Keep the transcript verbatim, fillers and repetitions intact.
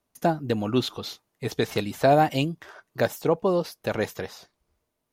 Es una lista de moluscos, especializada en gastrópodos terrestres.